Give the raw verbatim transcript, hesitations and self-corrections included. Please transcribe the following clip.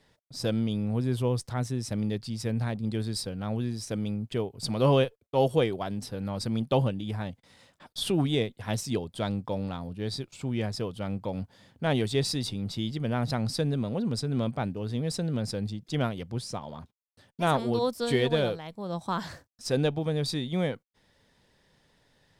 神明，或者说他是神明的寄生，他一定就是神啊，或者是神明就什么都会都会完成哦，神明都很厉害。术业还是有专攻啦，我觉得是术业还是有专攻。那有些事情其实基本上像圣真门，为什么圣真门办很多事？因为圣真门神其实基本上也不少嘛。那我觉得来过的话，神的部分就是因为